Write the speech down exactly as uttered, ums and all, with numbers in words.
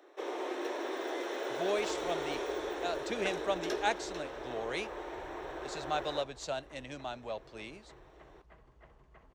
voice from the, uh, to him from the excellent glory. This is my beloved Son, in whom I'm well pleased.